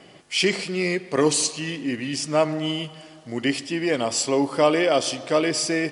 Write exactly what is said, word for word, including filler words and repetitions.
Všichni prostí i významní mu dychtivě naslouchali a říkali si,